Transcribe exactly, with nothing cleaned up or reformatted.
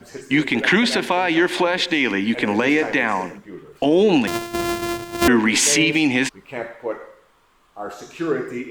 You can crucify your flesh daily. You can lay it down only through receiving his. We can't put our security